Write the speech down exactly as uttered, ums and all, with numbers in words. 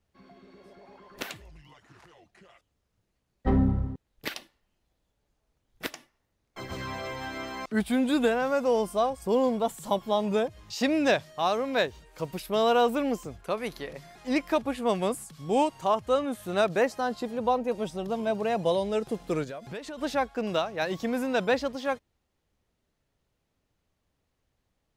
Üçüncü deneme de olsa sonunda saplandı. Şimdi Harun Bey, kapışmalara hazır mısın? Tabii ki. İlk kapışmamız bu tahtanın üstüne beş tane çiftli bant yapıştırdım ve buraya balonları tutturacağım. beş atış hakkında, yani ikimizin de beş atış hakkında